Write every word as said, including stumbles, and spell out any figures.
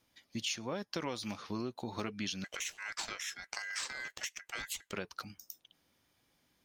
Відчуваєте розмах великого грабіжника, що намагається ошукати свої поступальці предкам?